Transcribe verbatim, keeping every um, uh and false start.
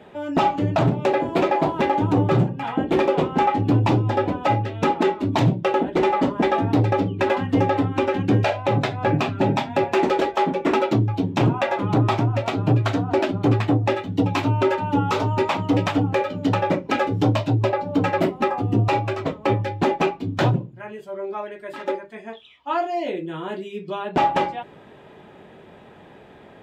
रंगावली कैसे कहते हैं, अरे नारी बाबा